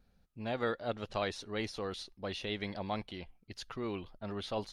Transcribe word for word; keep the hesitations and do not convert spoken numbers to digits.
Never advertise razors by shaving a monkey, it's cruel and results